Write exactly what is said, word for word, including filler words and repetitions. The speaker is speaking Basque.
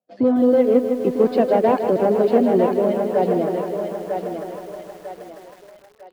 Zion legez ipotxak gara erraldoien lepoen gainean.